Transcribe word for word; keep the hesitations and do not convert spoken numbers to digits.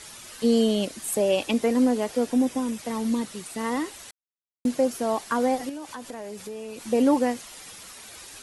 Y se, entonces la novia quedó como tan traumatizada, empezó a verlo a través de belugas